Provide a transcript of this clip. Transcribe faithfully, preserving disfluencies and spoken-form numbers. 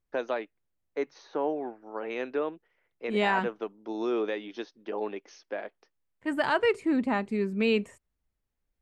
because like it's so random and out Yeah. of the blue that you just don't expect. Because the other two tattoos made